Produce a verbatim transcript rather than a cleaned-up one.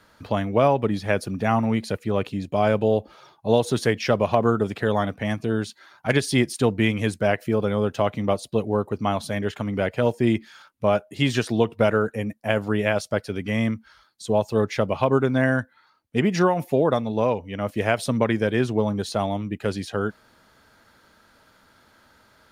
playing well, but he's had some down weeks. I feel like he's viable. I'll also say Chuba Hubbard of the Carolina Panthers. I just see it still being his backfield. I know they're talking about split work with Miles Sanders coming back healthy, but he's just looked better in every aspect of the game. So I'll throw Chuba Hubbard in there. Maybe Jerome Ford on the low. You know, if you have somebody that is willing to sell him because he's hurt.